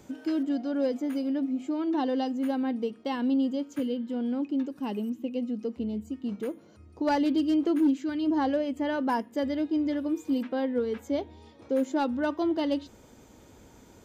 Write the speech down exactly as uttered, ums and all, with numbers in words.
কেউর জুতো রয়েছে যেগুলো ভীষণ ভালো লাগছিল আমার দেখতে। আমি নিজের ছেলের জন্য কিন্তু খাদিমস থেকে জুতো কিনেছি কিটো, কোয়ালিটি কিন্তু ভীষণই ভালো। এছাড়াও বাচ্চাদেরও কিন্তু এরকম স্লিপার রয়েছে, তো সব রকম কালেকশন